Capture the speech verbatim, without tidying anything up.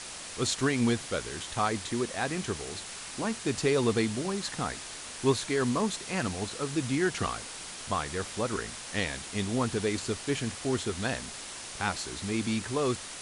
A string with feathers tied to it at intervals, like the tail of a boy's kite, will scare most animals of the deer tribe by their fluttering, and, in want of a sufficient force of men, passes may be closed